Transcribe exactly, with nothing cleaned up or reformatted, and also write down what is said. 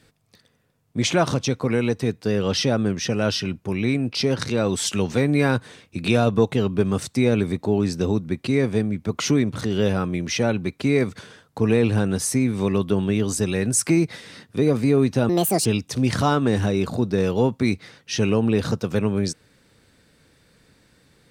משלחת שכוללת את ראשי הממשלה של פולין, צ'כיה וסלובניה הגיעה הבוקר במפתיע לביקור הזדהות בקייב. הם ייפגשו עם בחירי הממשל בקייב, כולל הנשיא וולודומיר זלנסקי, ויביאו איתם מסר של תמיכה מהאיחוד האירופי. שלום לכתבנו במזרח.